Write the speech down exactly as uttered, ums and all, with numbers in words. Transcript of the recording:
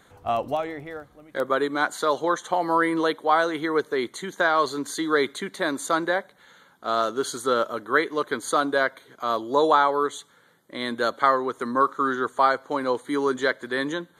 Uh, while you're here, let me... Hey everybody, Matt Sell, Horst Hall Marine, Lake Wylie, here with a two thousand Sea Ray two ten sun deck. Uh, this is a, a great looking sun deck, uh, low hours, and uh, powered with the Mercruiser five point oh fuel injected engine.